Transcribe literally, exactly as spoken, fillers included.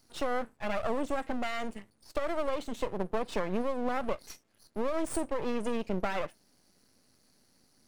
butcher, and I always recommend start a relationship with a butcher. You will love it. Really super easy. You can buy it